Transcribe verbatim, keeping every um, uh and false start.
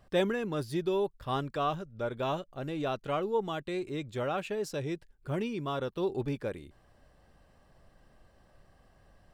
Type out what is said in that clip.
તેમણે મસ્જિદો, ખાનકાહ, દરગાહ અને યાત્રાળુઓ માટે એક જળાશય સહિત ઘણી ઇમારતો ઊભી કરી.